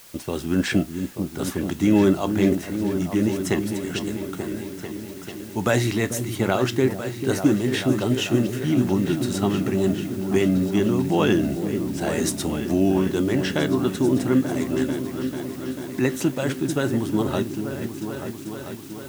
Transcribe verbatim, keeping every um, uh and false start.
uns was wünschen, das von Bedingungen abhängt, die wir nicht selbst herstellen können. Wobei sich letztlich herausstellt, dass wir Menschen ganz schön viel Wunder zusammenbringen, wenn wir nur wollen, sei es zum Wohl der Menschheit oder zu unserem eigenen. Blätzel beispielsweise muss man halt